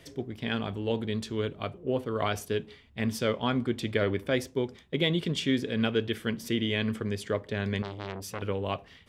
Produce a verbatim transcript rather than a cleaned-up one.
Facebook account, I've logged into it, I've authorized it, and so I'm good to go with Facebook. Again, you can choose another different C D N from this drop-down menu and set it all up.